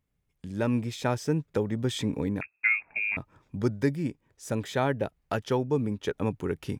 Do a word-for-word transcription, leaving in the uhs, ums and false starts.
ꯂꯝꯒꯤ ꯁꯥꯁꯟ ꯇꯧꯔꯤꯕꯁꯤꯡ ꯑꯣꯏꯅ ꯕꯨꯗ꯭ꯙꯒꯤ ꯁꯪꯁꯥꯔꯗ ꯑꯆꯧꯕ ꯃꯤꯡꯆꯠ ꯑꯃ ꯄꯨꯔꯛꯈꯤ꯫